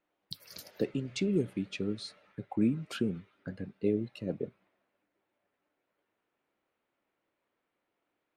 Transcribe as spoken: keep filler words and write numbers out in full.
The interior features a green trim and an airy cabin.